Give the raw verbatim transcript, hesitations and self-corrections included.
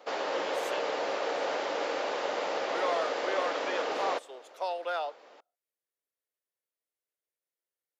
We are, we are to be apostles called out